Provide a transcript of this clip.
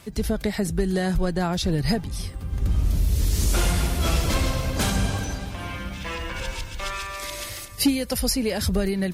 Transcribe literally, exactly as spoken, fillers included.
اتفاق حزب الله وداعش الإرهابي. في تفاصيل أخبارنا